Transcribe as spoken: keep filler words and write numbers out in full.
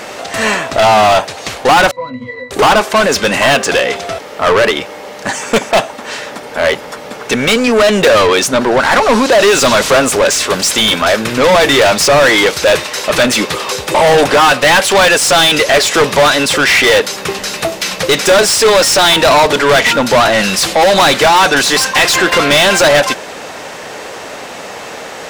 Uh, a lot of fun here. A lot of fun has been had today already. Alright. Diminuendo is number one. I don't know who that is on my friends list from Steam. I have no idea. I'm sorry if that offends you. Oh god, that's why it assigned extra buttons for shit. It does still assign to all the directional buttons. Oh my god, there's just extra commands I have to...